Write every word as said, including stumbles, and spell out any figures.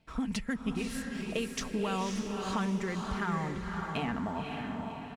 underneath a twelve hundred pound animal.